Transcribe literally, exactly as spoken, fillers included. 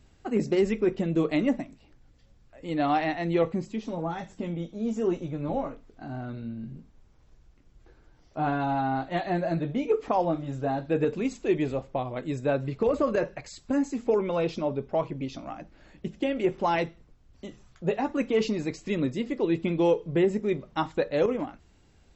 These basically can do anything, you know, and, and your constitutional rights can be easily ignored. Um, uh, and, and the bigger problem is that, that that leads to abuse of power is that because of that expensive formulation of the prohibition right, it can be applied. It, the application is extremely difficult. You can go basically after everyone.